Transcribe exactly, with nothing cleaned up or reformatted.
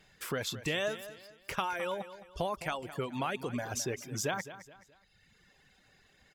Fresh Dev, Kyle, Paul Calico, Michael Masick, Zach